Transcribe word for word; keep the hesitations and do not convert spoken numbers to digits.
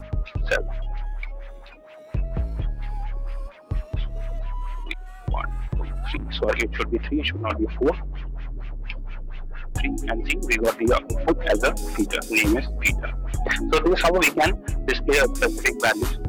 cell. One, two, three. So it should be three, should not be four. Three and see, we got the output as a feature. Name is theta. So this is how we can display a specific values